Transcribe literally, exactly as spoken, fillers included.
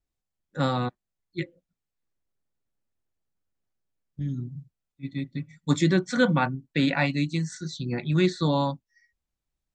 呃，也嗯，对对对，我觉得这个蛮悲哀的一件事情啊，因为说。